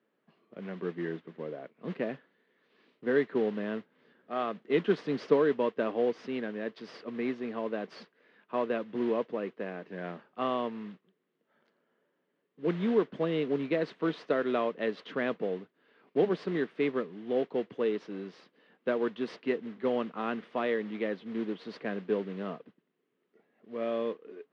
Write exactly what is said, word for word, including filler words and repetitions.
a number of years before that. Okay. Very cool, man. Uh, interesting story about that whole scene. I mean, that's just amazing how that's how that blew up like that. Yeah. Um, when you were playing, when you guys first started out as Trampled, what were some of your favorite local places that were just getting going on fire and you guys knew this was kind of building up? Well,